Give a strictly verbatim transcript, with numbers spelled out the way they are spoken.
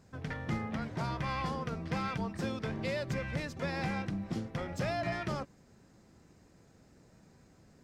And come on and climb onto the edge of his bed.